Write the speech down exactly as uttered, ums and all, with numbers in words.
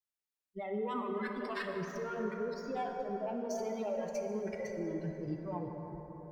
La vida monástica floreció en Rusia, centrándose en la oración y el crecimiento espiritual.